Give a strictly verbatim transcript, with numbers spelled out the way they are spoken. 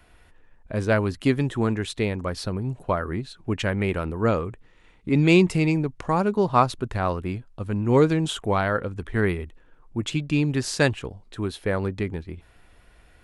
As I was given to understand by some inquiries which I made on the road, in maintaining the prodigal hospitality of a northern squire of the period, which he deemed essential to his family dignity.